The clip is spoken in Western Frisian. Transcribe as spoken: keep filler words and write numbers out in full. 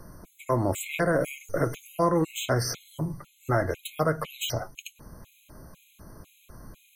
promovearre it ôfrûnderseizoen nei de twadde klasse.